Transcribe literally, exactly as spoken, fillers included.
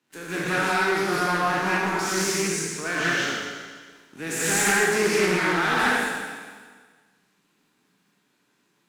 The values of our democracy is pleasure, the sanity of my life